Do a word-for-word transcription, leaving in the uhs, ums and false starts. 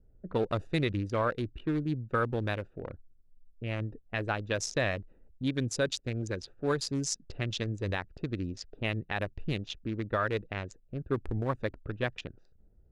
Affinities are a purely verbal metaphor, and, as I just said, even such things as forces, tensions, and activities can, at a pinch, be regarded as anthropomorphic projections.